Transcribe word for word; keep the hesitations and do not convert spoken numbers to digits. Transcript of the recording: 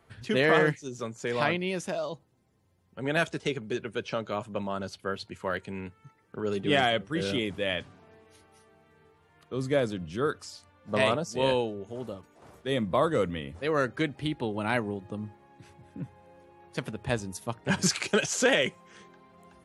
Two They're provinces on Ceylon. Tiny as hell. I'm going to have to take a bit of a chunk off of Bamanas first before I can really do it. Yeah, I appreciate that. Those guys are jerks. Bamanas? Hey, whoa, yeah. Hold up. They embargoed me. They were good people when I ruled them. Except for the peasants. Fuck them. I was going to say.